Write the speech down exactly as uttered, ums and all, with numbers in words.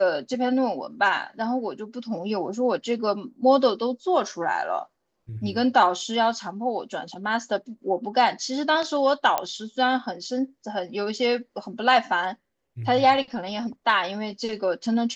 呃这篇论文吧，然后我就不同意，我说我这个 model 都做出来了，你跟导师要强迫我转成 master， 我不干。其实当时我导师虽然很生很有一些很不耐烦，他的压力可能也很大，因为这个 tenure